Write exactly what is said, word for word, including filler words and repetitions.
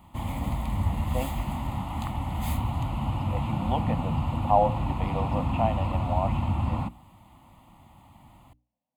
Okay? As you look at the, the policy debate over China and Washington,